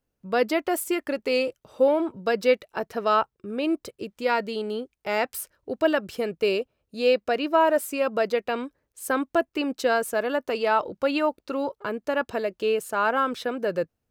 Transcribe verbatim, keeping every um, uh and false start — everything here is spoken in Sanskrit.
बजटस्य कृते होम् बजेट् अथवा मिण्ट् इत्यादीनि एप्स् उपलभ्यन्ते, ये परिवारस्य बजटं, सम्पत्तिं च सरलतया उपयोक्तृ अन्तरफलके सारांशं ददत्।